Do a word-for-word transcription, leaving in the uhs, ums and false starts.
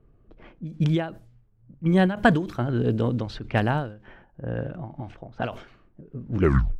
il n'y a, il n'y en a pas d'autres hein, dans, dans ce cas-là euh, en, en France. Alors, vous l'avez